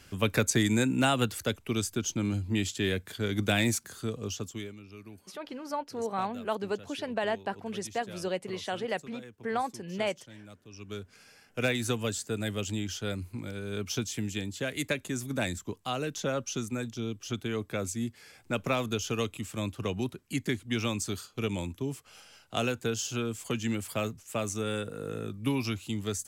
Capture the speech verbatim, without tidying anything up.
wakacyjny, nawet w tak turystycznym mieście jak Gdańsk. Szacujemy, że ruch... qui nous entoure. Hein. Lors de votre prochaine balade, par contre, j'espère que vous aurez téléchargé l'appli PlanteNet. Na to, żeby realizować te najważniejsze e, przedsięwzięcia i tak jest w Gdańsku. Ale trzeba przyznać, że przy tej okazji naprawdę szeroki front robót i tych bieżących remontów, ale też wchodzimy w, ha- w fazę e, dużych inwestycji